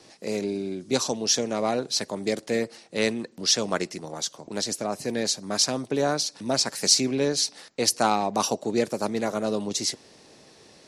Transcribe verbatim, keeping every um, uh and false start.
el viejo Museo Naval se convierte en Museo Marítimo Vasco. Unas instalaciones más amplias, más accesibles. Esta bajo cubierta también ha ganado muchísimo